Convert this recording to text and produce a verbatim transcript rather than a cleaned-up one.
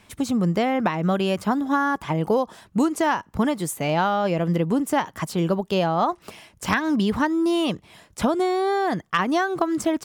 싶으신 분들 말머리에 전화 달고 문자 보내주세요. 여러분들의 문자 같이 읽어볼게요. 장미환님, 저는 안양검찰청